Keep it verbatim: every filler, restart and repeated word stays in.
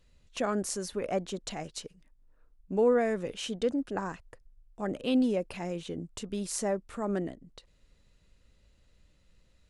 chances were agitating. Moreover, she didn't like, on any occasion, to be so prominent.